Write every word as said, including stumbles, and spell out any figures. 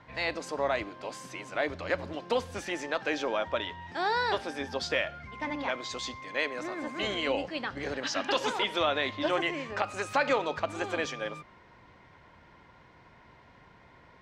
えーとソロライブ、ドッスイズライブと、やっぱもうドッスイズになった以上はやっぱりドッスイズとしてライブしてほしいっていうね、皆さんの民意を受け取りました。ドッスイズはね非常に滑舌、作業の滑舌練習になります。